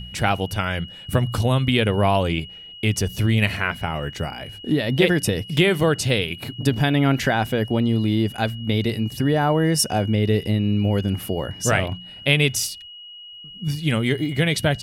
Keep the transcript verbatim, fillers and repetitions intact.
travel time. From Columbia to Raleigh, it's a three and a half hour drive. Yeah, give it, or take. Give or take. Depending on traffic, when you leave, I've made it in three hours. I've made it in more than four. So. Right. And it's, you know, you're, you're going to expect